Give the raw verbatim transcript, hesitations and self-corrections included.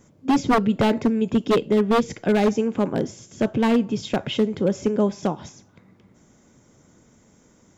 This will be done to mitigate the risk arising from a supply disruption to a single source.